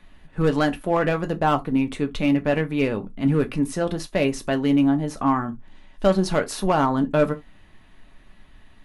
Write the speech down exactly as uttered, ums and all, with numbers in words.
who had leant forward over the balcony to obtain a better view, and who had concealed his face by leaning on his arm, felt his heart swell and over